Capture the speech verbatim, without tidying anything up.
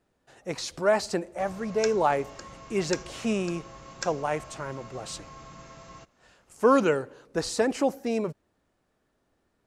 expressed in everyday life is a key to lifetime of blessing. Further, the central theme of